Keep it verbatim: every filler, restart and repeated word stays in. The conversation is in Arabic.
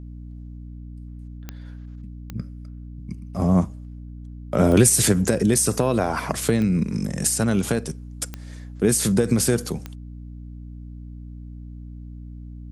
اه. آه، لسه في بداية، لسه طالع حرفيا السنة اللي فاتت، لسه في بداية مسيرته.